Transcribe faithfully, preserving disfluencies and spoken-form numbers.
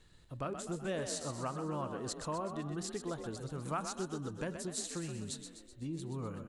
About the base of Rangirada is carved in mystic letters that are vaster than the beds of streams these words.